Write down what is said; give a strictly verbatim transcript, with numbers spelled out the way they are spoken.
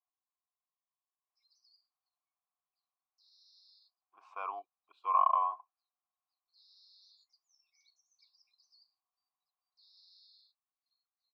الصاروخ بسرعة اه